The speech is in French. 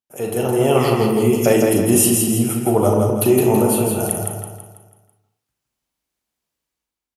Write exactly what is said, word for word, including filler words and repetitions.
Cette dernière journée a été décisive pour la montée en national.